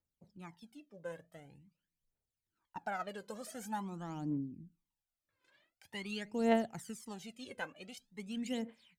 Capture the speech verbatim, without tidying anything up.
nějaký té puberty a právě do toho seznamování, který jako je asi složitý i tam. I když vidím, že